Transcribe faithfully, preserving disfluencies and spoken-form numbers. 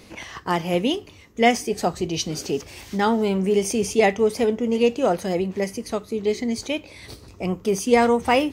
are having plus six oxidation state. Now we will see C R two O seven two negative also having plus six oxidation state, and C R O five